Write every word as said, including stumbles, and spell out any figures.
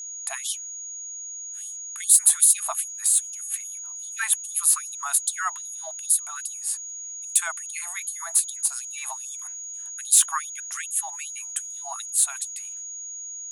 但是 Patients who suffer from this sort of failure always prophesy the most terrible ill possibilities, interpret every coincidence as an evil omen, and ascribe a dreadful meaning to all uncertainty.